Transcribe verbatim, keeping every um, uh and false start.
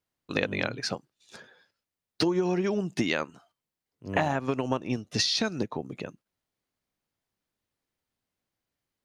anledningar liksom. Då gör det ju ont igen. Mm. Även om man inte känner komikern.